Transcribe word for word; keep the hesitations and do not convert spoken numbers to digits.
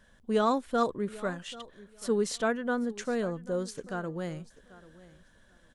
We all felt refreshed, so we started on the trail of those that got away.